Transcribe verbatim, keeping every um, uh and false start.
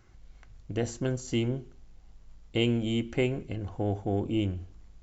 Desmond SIM Eng Yee Peng and Ho Ho Ying